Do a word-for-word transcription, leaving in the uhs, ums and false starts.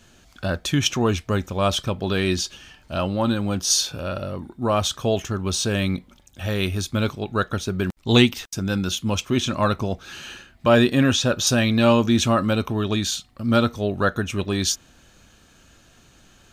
uh, two stories break the last couple days. Uh, one in which uh, Ross Coulthard was saying, hey, his medical records have been leaked. And then this most recent article by The Intercept saying, no, these aren't medical release, medical records released.